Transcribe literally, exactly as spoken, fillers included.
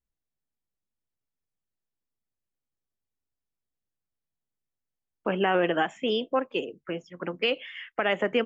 Pues la verdad sí, porque pues yo creo que para ese tiempo